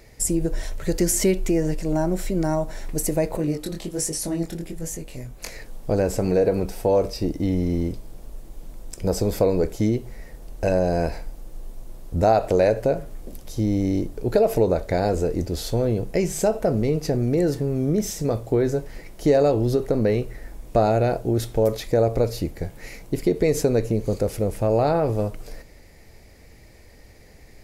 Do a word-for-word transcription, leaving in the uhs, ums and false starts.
Porque eu tenho certeza que lá no final você vai colher tudo que você sonha, tudo que você quer. Olha, essa mulher é muito forte e nós estamos falando aqui uh, da atleta que o que ela falou da casa e do sonho é exatamente a mesmíssima coisa que ela usa também para o esporte que ela pratica. E fiquei pensando aqui enquanto a Fran falava,